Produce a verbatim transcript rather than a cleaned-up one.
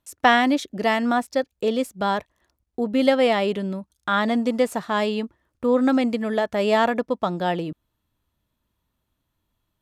Spanish grandmaster Ellis bar ഉബിലവയായിരുന്നു ആനന്ദിന്റെ സഹായിയും ടൂർണമെന്റിനുള്ള തയ്യാറെടുപ്പു പങ്കാളിയും.